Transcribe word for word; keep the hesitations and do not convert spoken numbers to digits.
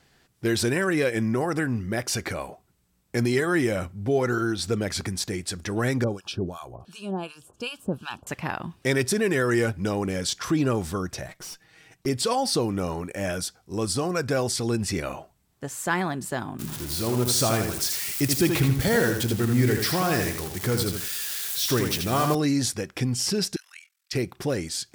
There's an area in northern Mexico, and the area borders the Mexican states of Durango and Chihuahua. The United States of Mexico. And it's in an area known as Trino Vertex. It's also known as La Zona del Silencio. The Silent Zone. The Zone, zone of, of Silence. silence. It's, it's been, been compared to the Bermuda Triangle because of strange anomalies that consistently take place